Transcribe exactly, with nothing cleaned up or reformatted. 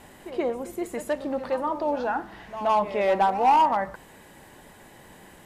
Aussi, c'est ça qui nous présente aux gens. Donc, euh, d'avoir un